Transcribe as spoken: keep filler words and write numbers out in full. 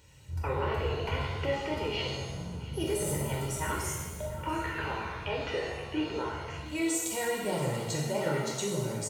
Arriving at destination. Hey, this isn't Andy's house. Park car. Enter Big Lots. Here's Terry Betteridge of Betteridge Jewelers.